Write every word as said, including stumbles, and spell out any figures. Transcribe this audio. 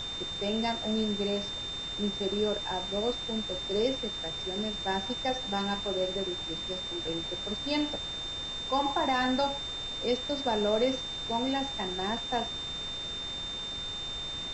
que tengan un ingreso inferior a dos punto trece fracciones básicas van a poder deducirse hasta un veinte por ciento. Comparando estos valores con las canastas